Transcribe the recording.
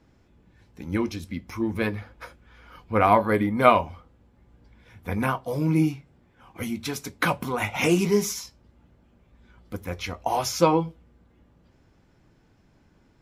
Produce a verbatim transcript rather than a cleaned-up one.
then you'll just be proving what I already know. That not only are you just a couple of haters, but that you're also